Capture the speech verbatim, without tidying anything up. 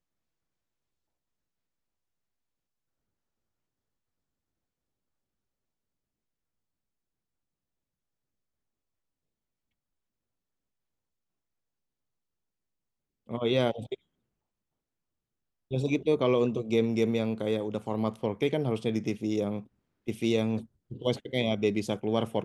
Oh iya, biasa gitu kalau untuk game-game yang kayak udah format four K kan harusnya di T V yang T V yang sesuai speknya ya, biar bisa keluar